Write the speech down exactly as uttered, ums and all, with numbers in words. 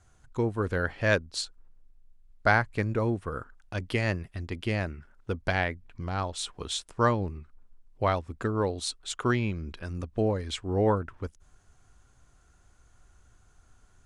over their heads. Back and over, again and again, the bagged mouse was thrown, while the girls screamed and the boys roared with